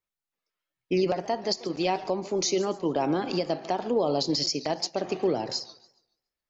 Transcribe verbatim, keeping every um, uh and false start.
Llibertat d'estudiar com funciona el programa i adaptar-lo a les necessitats particulars.